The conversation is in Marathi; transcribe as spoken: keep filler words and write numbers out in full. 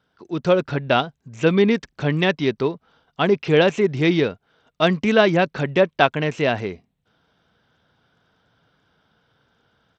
उथळ खड्डा जमिनीत खणण्यात येतो आणि खेळाचे ध्येय अंटीला ह्या खड्ड्यात टाकण्याचे आहे.